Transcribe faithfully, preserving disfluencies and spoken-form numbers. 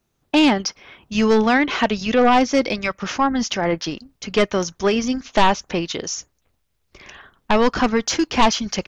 And you will learn how to utilize it in your performance strategy to get those blazing fast pages. I will cover two caching techniques